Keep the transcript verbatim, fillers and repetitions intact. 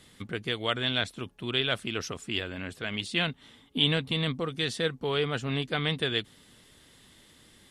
siempre que guarden la estructura y la filosofía de nuestra misión, y no tienen por qué ser poemas únicamente de